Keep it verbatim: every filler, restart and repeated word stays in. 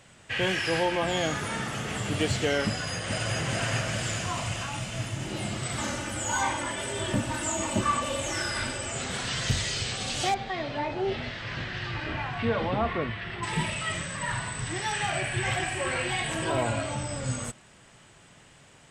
Okay, don't hold my hand. You get scared. That's my wedding. Yeah, what happened? No, no, no, it's not. It's not. Oh.